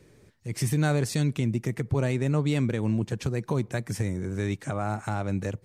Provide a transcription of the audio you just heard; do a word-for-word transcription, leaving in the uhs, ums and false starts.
Existe una versión que indica que por ahí de noviembre un muchacho de Coita que se dedicaba a vender